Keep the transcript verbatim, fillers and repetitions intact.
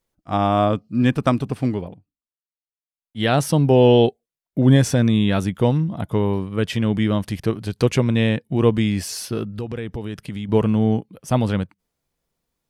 A mne to tam toto fungovalo. Ja som bol unesený jazykom, ako väčšinou bývam v týchto... To, čo mne urobí z dobrej poviedky výbornú, samozrejme,